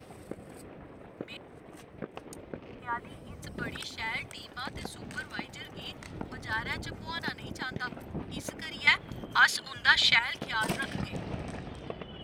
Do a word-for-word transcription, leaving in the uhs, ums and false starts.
यानी इस बड़ी शैल टीमा ते सुपरवाइजर गी बाजारै च पुआना नहीं चाहता, इस करियै अस उं'दा शैल ख्याल रखगे।